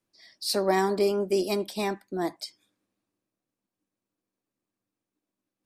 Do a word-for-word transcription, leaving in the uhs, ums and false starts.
surrounding the encampment.